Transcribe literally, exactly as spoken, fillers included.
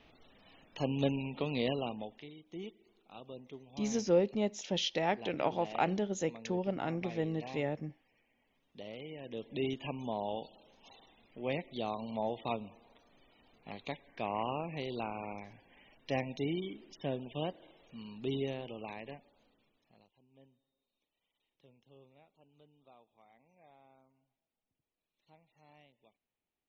Diese sollten jetzt verstärkt und auch auf andere Sektoren angewendet werden.